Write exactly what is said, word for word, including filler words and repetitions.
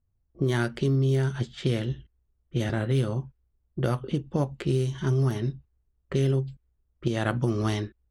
nyag ki mia acel pyeraryo dok ipok ki angwen kelo pyerabongwen.